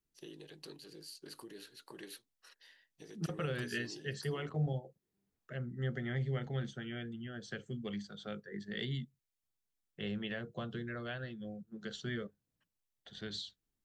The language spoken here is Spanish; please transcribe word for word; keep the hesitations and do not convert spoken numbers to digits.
de dinero. Entonces es, es curioso, es curioso ese No, tema de pero educación es, y es igual cómo... como, en mi opinión es igual como el sueño del niño de ser futbolista. O sea, te dice, hey, eh, mira cuánto dinero gana y no, nunca estudió. Entonces,